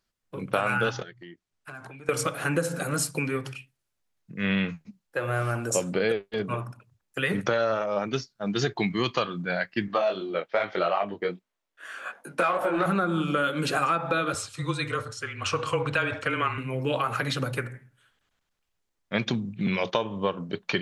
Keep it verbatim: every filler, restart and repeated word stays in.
كنت انا هندسة اكيد. انا كمبيوتر ص... هندسه هندسه كمبيوتر. امم تمام، هندسه. طب ايه ده؟ أكتر. في انت ليه؟ هندسة هندسة كمبيوتر ده اكيد بقى ال- فاهم في الالعاب وكده. تعرف ان احنا ال... مش العاب بقى، بس في جزء جرافيكس. المشروع التخرج بتاعي بيتكلم عن موضوع، عن حاجه شبه كده. انتوا معتبر